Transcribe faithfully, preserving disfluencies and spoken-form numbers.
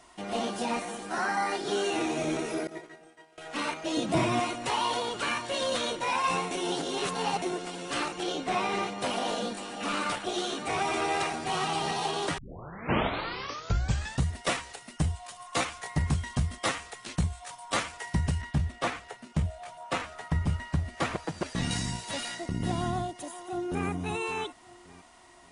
Just for you. Happy birthday, happy birthday, happy birthday, happy birthday. Just a day, just another